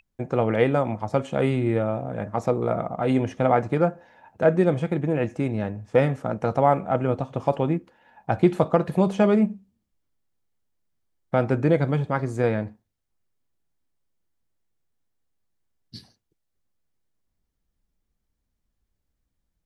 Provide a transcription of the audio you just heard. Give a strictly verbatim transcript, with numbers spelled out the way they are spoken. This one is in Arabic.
انت لو العيله ما حصلش اي يعني حصل اي مشكله بعد كده، هتؤدي الى مشاكل بين العيلتين يعني، فاهم؟ فانت طبعا قبل ما تاخد الخطوه دي اكيد فكرت في نقطه شبه دي. فانت الدنيا كانت ماشيه معاك ازاي يعني؟